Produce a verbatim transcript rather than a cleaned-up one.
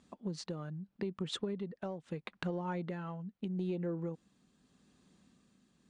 was done, they persuaded Elphick to lie down in the inner room.